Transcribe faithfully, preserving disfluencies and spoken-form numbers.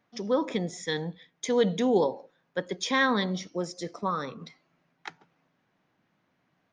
Wilkinson to a duel, but the challenge was declined.